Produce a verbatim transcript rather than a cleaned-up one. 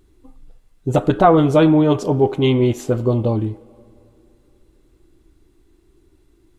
Zapytałem, zajmując obok niej miejsce w gondoli.